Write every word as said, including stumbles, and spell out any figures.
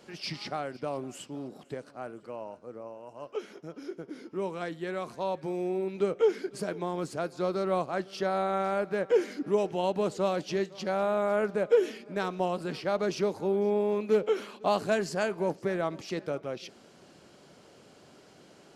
چی کردن سوخت خرگاه را، رقیه را خوابوند، امام سجاده راحت کرد، رباب ساکت کرد، نماز شبشو خوند، آخر سر گفت برم پیش داداش.